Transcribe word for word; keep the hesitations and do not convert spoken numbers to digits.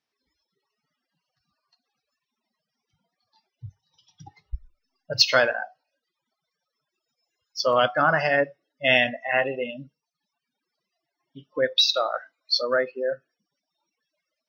Let's try that. So I've gone ahead and added in equip star. So right here,